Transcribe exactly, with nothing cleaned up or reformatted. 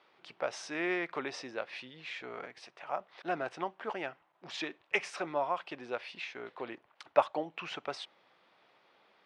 qui passaient, collaient ses affiches, euh, et cetera. Là maintenant, plus rien. Ou c'est extrêmement rare qu'il y ait des affiches euh, collées. Par contre, tout se passe